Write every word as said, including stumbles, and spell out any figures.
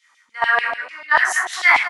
No, you do no such thing.